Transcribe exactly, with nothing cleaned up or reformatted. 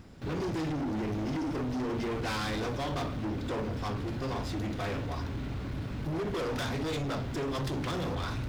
แล้วมึงจะอยู่อย่างนี้อยู่คนเดียวเดียวดายแล้วก็แบบอยู่จมกับความทุกข์ตลอดชีวิตไปหรอวะมึงไม่เปิดโอกาสให้ตัวเองแบบเจอความสุขบ้างหรอวะ